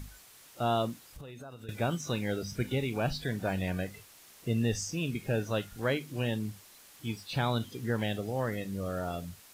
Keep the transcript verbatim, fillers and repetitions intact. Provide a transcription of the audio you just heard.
um, plays out of the gunslinger, the spaghetti western dynamic in this scene, because like right when he's challenged, you're a Mandalorian, you're um,